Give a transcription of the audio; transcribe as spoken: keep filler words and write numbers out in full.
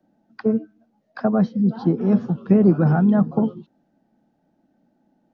ke k'abashyigikiye F P R bahamya ko